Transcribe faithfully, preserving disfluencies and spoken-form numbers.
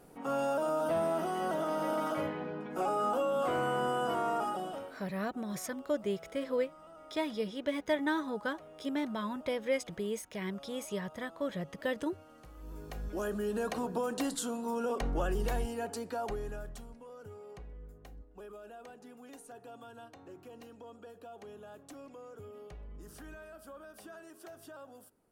खराब मौसम को देखते हुए क्या यही बेहतर ना होगा कि मैं माउंट एवरेस्ट बेस कैंप की इस यात्रा को रद्द कर दूं?